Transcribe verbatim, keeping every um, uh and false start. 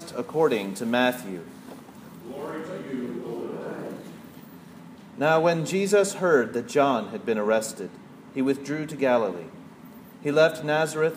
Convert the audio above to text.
According to Matthew. Glory to you, O Lord. Now when Jesus heard that John had been arrested, he withdrew to Galilee. He left Nazareth